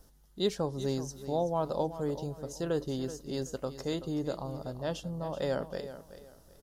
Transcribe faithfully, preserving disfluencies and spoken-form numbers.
Each of these forward operating facilities is located on a national airbase.